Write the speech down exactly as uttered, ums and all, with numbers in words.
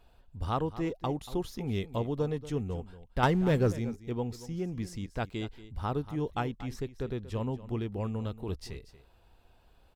ভারতে আউটসোর্সিংয়ে অবদানের জন্য টাইম ম্যাগাজিন এবং সিএনবিসি তাকে ভারতীয় আইটি সেক্টরের জনক বলে বর্ণনা করেছে।